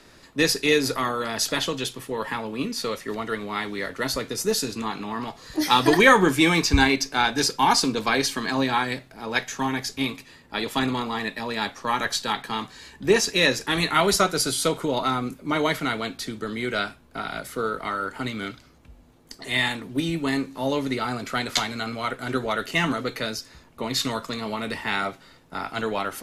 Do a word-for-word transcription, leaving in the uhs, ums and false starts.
This is our uh, special just before Halloween, so if you're wondering why we are dressed like this, this is not normal. Uh, but we are reviewing tonight uh, this awesome device from L E I Electronics, Incorporated. Uh, you'll find them online at L E I products dot com. This is, I mean, I always thought this is so cool. Um, my wife and I went to Bermuda uh, for our honeymoon, and we went all over the island trying to find an underwater, underwater camera because going snorkeling, I wanted to have uh, underwater